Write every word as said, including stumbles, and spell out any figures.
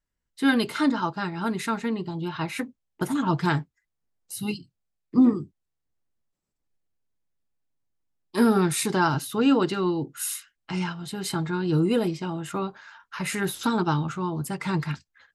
就是你看着好看，然后你上身你感觉还是不太好看，所以，嗯嗯，是的，所以我就，哎呀，我就想着犹豫了一下，我说还是算了吧，我说我再看看，